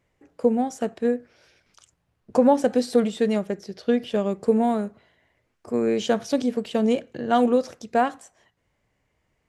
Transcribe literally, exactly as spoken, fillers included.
comment ça peut, comment ça peut se solutionner en fait ce truc, genre euh, comment, euh, que- j'ai l'impression qu'il faut qu'il y en ait l'un ou l'autre qui parte